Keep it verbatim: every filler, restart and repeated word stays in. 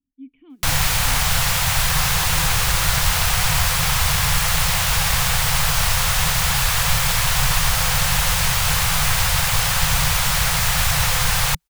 You can't.